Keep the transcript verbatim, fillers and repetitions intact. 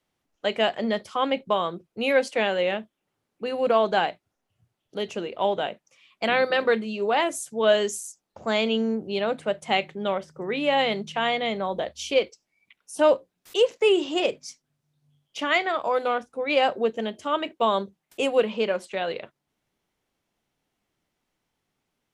like a, an atomic bomb near Australia, we would all die. Literally all die. And I remember the U S was planning, you know, to attack North Korea and China and all that shit. So if they hit China or North Korea with an atomic bomb, it would hit Australia.